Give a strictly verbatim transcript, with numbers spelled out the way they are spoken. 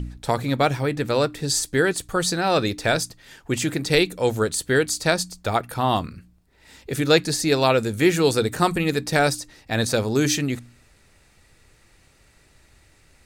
talking about how he developed his Spirits Personality Test, which you can take over at spirits test dot com. If you'd like to see a lot of the visuals that accompany the test and its evolution, you